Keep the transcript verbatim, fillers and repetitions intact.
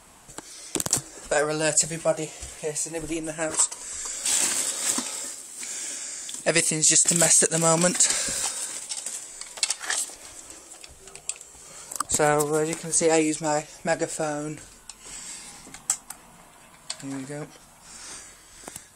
Better alert everybody. Yes, anybody in the house. Everything's just a mess at the moment. So as you can see, I use my megaphone. Here we go.